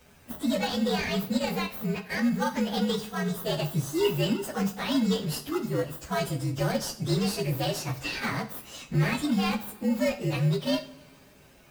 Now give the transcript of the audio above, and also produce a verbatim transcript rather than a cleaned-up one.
Hier bei N D R eins Niedersachsen am Wochenende. Ich freue mich sehr, dass Sie hier sind. Und bei mir im Studio ist heute die Deutsch-Dänische Gesellschaft Harz. Martin Herz, Uwe Langnickel,